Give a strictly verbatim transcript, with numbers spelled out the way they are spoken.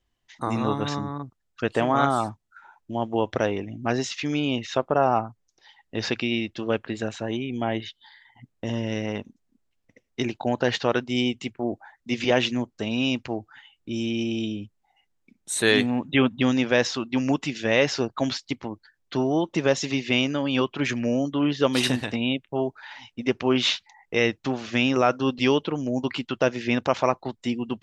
de novo, assim. Ah, Foi até que massa. uma, uma boa pra ele. Mas esse filme, só pra. Eu sei que tu vai precisar sair, mas é, ele conta a história de, tipo, de viagem no tempo e de Sei. um, de um, de um universo, de um multiverso, como se, tipo, tu tivesse vivendo em outros mundos ao mesmo tempo e depois é, tu vem lá do, de outro mundo que tu tá vivendo para falar contigo do